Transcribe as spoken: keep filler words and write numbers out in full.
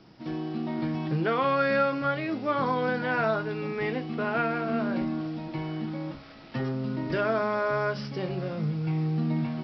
I know your money won't run out a minute by. Dust in the